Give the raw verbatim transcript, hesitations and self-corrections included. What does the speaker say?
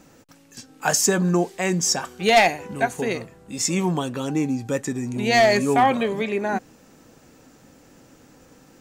Asem no answer. Yeah, no that's problem. It. You see, even my Ghanaian is better than you. Yeah, it sounded really nice.